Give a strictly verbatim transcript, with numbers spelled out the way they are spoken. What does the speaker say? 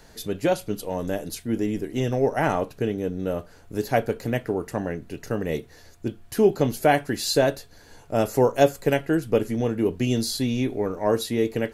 some adjustments on that and screw that either in or out, depending on uh, the type of connector we're trying to terminate. The tool comes factory set uh, for F connectors, but if you want to do a B N C or an R C A connector,